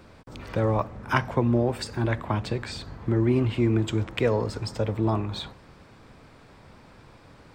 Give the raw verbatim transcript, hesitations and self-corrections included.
There are aquamorphs and aquatics, marine humans with gills instead of lungs.